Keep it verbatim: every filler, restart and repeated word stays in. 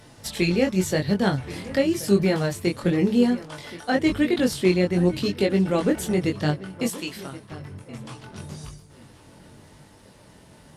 Australia ਦੀ ਸਰਹੱਦਾਂ ਕਈ ਸੂਬਿਆਂ ਵਾਸਤੇ ਖੁੱਲਣਗੀਆਂ ਅਤੇ ਕ੍ਰਿਕਟ ਆਸਟ੍ਰੇਲੀਆ ਦੇ ਮੁਖੀ ਕੇਵਿਨ ਰੌਬਰਟਸ ਨੇ ਦਿੱਤਾ ਅਸਤੀਫਾ।